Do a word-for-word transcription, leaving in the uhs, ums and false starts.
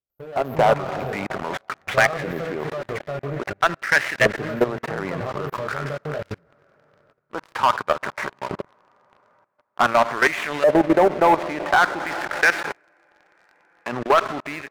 undoubtedly be the most complex in Israel, with unprecedented military and political conflict. Let's talk about the third one. On an operational level, we don't know if the attack will be successful and what will be the